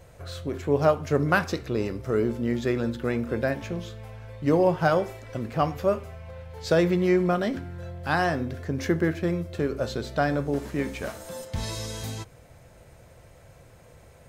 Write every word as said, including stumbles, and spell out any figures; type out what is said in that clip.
which will help dramatically improve New Zealand's green credentials, your health and comfort, saving you money and contributing to a sustainable future.